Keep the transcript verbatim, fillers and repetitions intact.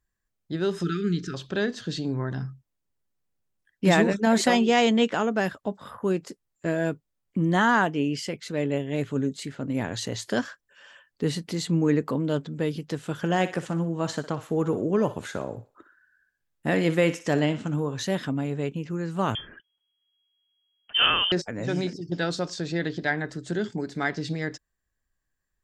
Je wil vooral niet als preuts gezien worden. Dus ja, nou dan... zijn jij en ik allebei opgegroeid uh, na die seksuele revolutie van de jaren zestig. Dus het is moeilijk om dat een beetje te vergelijken van hoe was dat dan voor de oorlog of zo. He, je weet het alleen van horen zeggen, maar je weet niet hoe het was. Dus het is ook niet dat je zozeer dat je daar naartoe terug moet, maar het is meer...